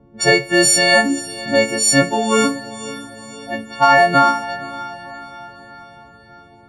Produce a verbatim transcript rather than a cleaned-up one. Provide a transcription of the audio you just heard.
Take this end, make a simple loop, and tie a knot.